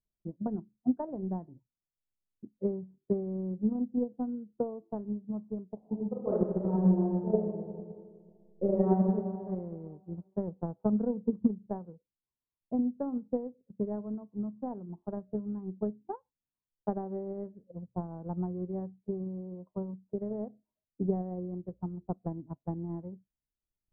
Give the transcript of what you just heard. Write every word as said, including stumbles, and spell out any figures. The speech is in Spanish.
Bueno, un calendario. Este, no empiezan todos al mismo tiempo, justo por el tema de las redes. Eh, a veces, eh, no sé, o sea, son reutilizables. Entonces, sería bueno, no sé, a lo mejor hacer una encuesta para ver, o sea, la mayoría qué juegos quiere ver y ya de ahí empezamos a, plan a planear eso.